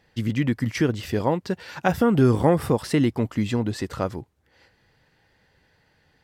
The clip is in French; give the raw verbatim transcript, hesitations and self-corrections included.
individus de cultures différentes afin de renforcer les conclusions de ses travaux.